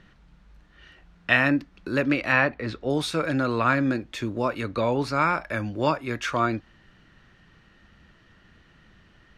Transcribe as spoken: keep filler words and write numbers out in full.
And let me add, is also in alignment to what your goals are and what you're trying